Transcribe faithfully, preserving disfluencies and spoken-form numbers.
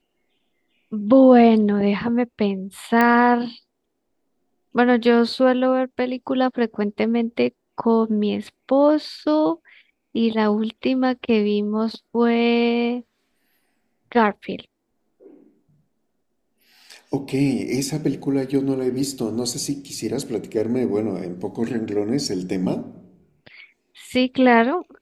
Bueno, déjame pensar. Bueno, yo suelo ver películas frecuentemente con mi esposo y la última que vimos fue Garfield. Ok, esa película yo no la he visto. No sé si quisieras platicarme, bueno, en pocos renglones el tema. Sí, claro.